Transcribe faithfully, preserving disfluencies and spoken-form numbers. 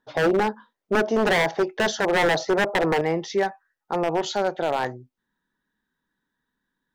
feina no tindrà efecte sobre la seva permanència en la borsa de treball.